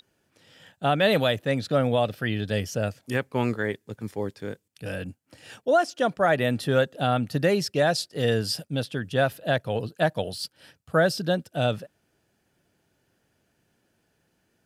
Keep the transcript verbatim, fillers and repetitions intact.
Um, anyway, things going well for you today, Seth? Yep, going great. Looking forward to it. Good. Well, let's jump right into it. Um, today's guest is Mister Jeff Echols, Echols, president of